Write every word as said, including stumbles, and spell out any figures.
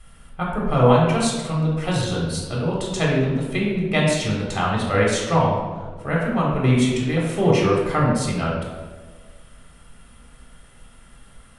Apropos, I'm just from the President's and ought to tell you that the feeling against you in the town is very strong, for everyone believes you to be a forger of currency note.